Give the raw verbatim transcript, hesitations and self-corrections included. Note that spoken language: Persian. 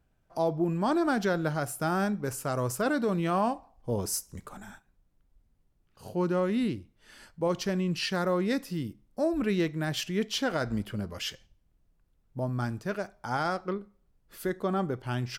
آبونمان مجله هستن به سراسر دنیا هست میکنن. خدایی با چنین شرایطی عمر یک نشریه چقدر میتونه باشه؟ با منطق عقل فکر کنم به پنج